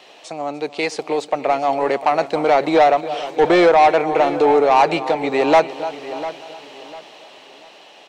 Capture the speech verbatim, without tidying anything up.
பசங்க வந்து case close பண்றாங்க, அவங்களுடைய பணத்திமிர அதிகாரம், ஒபே யுவர் ஆர்டர்ன்ற அந்த ஒரு ஆதிக்கம், இது எல்லா